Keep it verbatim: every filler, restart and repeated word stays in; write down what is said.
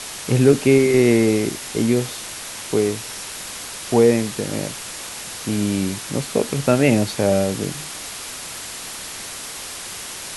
es lo que ellos pues pueden tener. Y nosotros también, o sea,